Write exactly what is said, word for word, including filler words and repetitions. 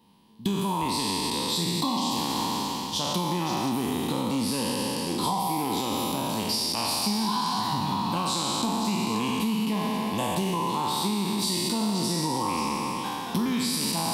Devant les airs, c'est conscient. Ça tombe bien trouvé, comme disait le grand philosophe Patrick Sébastien. Dans un parti politique, la démocratie, c'est comme les hémorroïdes. Plus c'est